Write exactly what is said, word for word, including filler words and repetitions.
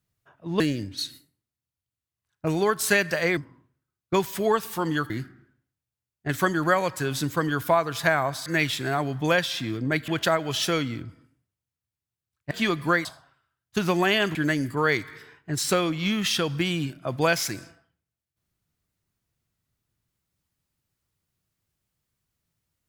And the Lord said to Abram, go forth from your and from your relatives and from your father's house, nation, and I will bless you and make which I will show you. Make you a great to the land your name great, and so you shall be a blessing.